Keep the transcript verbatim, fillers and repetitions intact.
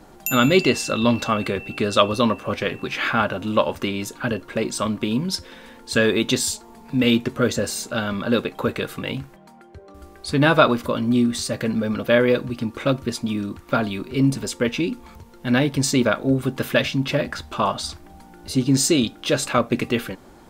And I made this a long time ago because I was on a project which had a lot of these added plates on beams, so it just made the process um, a little bit quicker for me. So now that we've got a new second moment of area, we can plug this new value into the spreadsheet, and now you can see that all the deflection checks pass. So you can see just how big a difference